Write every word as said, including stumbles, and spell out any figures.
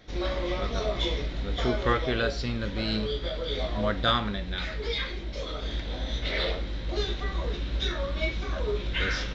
The tuberculous seem to be more dominant now. It's